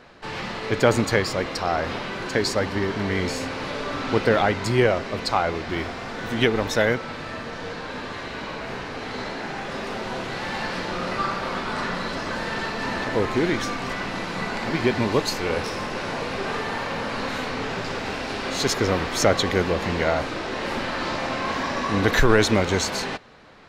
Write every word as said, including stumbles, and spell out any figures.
It doesn't taste like Thai. It tastes like Vietnamese, what their idea of Thai would be. If you get what I'm saying? Oh, cuties. I'll be getting the looks today. It's just because I'm such a good looking guy. And the charisma just